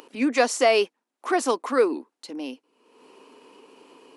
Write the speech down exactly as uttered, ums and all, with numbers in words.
You just say, Crizzle Crew, to me.